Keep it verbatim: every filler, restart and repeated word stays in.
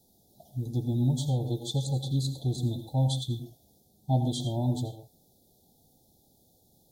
Gdybym musiał wykrzesać iskry z mych kości, aby się ogrzał.